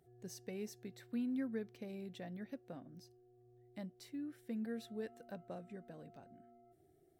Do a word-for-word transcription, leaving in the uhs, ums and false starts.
the space between your rib cage and your hip bones, and two fingers width above your belly button.